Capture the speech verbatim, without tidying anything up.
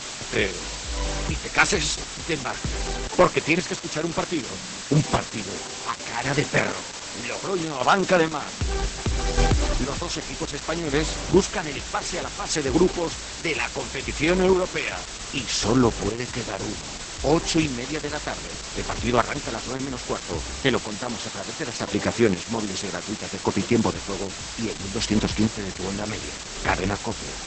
Eh, ni te cases ni te embarques, porque tienes que escuchar un partido. Un partido a cara de perro. Logroño a Banca de Mar. Los dos equipos españoles buscan el pase a la fase de grupos de la competición europea. Y solo puede quedar uno. Ocho y media de la tarde. El partido arranca a las nueve menos cuarto. Te lo contamos a través de las aplicaciones móviles y gratuitas de Cope y Tiempo de Juego y el mil doscientos quince de tu onda media. Cadena Cope.